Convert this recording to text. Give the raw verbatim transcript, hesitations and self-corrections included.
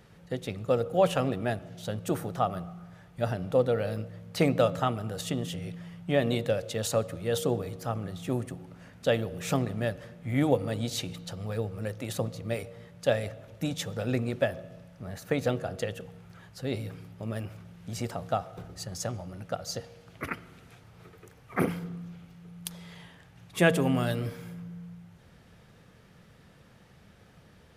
在整个的过程里面，神祝福他们，有很多的人听到他们的信息，愿意的接受主耶稣为他们的救主，在永生里面与我们一起成为我们的弟兄姐妹，在地球的另一边。我们非常感谢主，所以我们一起祷告，献上我们的感谢。亲爱的主，我们